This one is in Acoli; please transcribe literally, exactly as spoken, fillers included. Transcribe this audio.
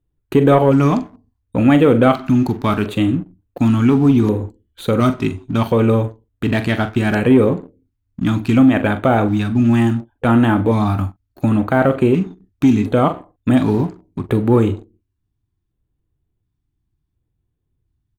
Ki doko lowo ongweco odok tung kupoto ceng kun olubo yo coroti doko lowo pi dakika pyera aryo nyo kilomita apar wiye abongwen tone aboro kun okato ki pilitok me o otoboi.